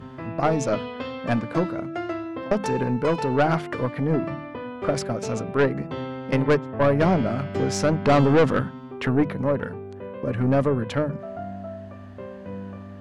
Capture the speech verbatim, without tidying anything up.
Baiza, and the Coca, halted and built a raft or canoe, Prescott says a brig, in which Orellana was sent down the river to reconnoiter, but who never returned.